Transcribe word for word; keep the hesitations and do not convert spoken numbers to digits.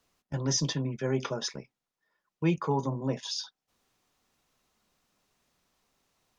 and listen to me very closely. We call them lifts.